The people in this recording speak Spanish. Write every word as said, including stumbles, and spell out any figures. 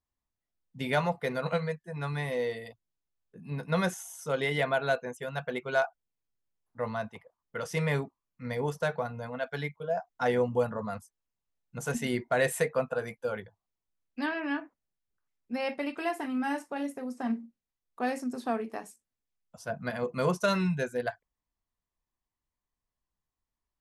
Digamos que normalmente no me, no, no me solía llamar la atención una película romántica, pero sí me, me gusta cuando en una película hay un buen romance. No sé si parece contradictorio. No, no, no. De películas animadas, ¿cuáles te gustan? ¿Cuáles son tus favoritas? O sea, me, me gustan desde las